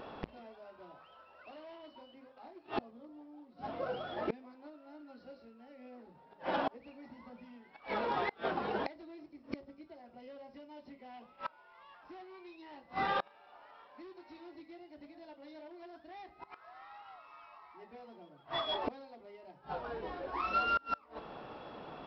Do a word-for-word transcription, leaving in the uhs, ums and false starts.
Ahora vamos contigo. Ay, cabrón. Me mandaron armas Schwarzenegger. Este güey sí está así. Este güey sí que se quita la playera, ¿sí o no, chicas? ¿Sí o no, niñas? Grito chingón si quieren que te quite la playera. Uno, dos, tres. Le pedo, cabrón. Fuera la playera.